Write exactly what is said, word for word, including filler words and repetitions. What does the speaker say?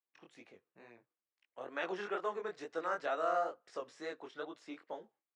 कुछ सीखे। और मैं कोशिश करता हूँ कि मैं जितना ज़्यादा सबसे कुछ ना कुछ सीख पाऊँ,